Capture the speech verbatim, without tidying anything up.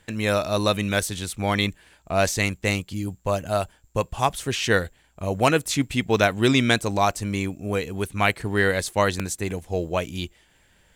sent me a, a loving message this morning uh, saying thank you. But uh, but Pops for sure. Uh, one of two people that really meant a lot to me w- with my career as far as in the state of Hawaii.